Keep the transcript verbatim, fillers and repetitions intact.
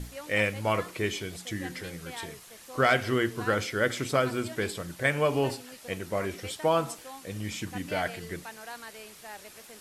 and modifications to your training routine. Gradually progress your exercises based on your pain levels and your body's response, and you should be back in good